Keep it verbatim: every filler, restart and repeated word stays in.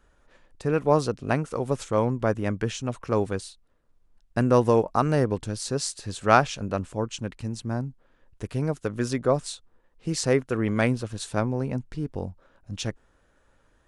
till it was at length overthrown by the ambition of Clovis, and although unable to assist his rash and unfortunate kinsman, the king of the Visigoths, he saved the remains of his family and people, and checked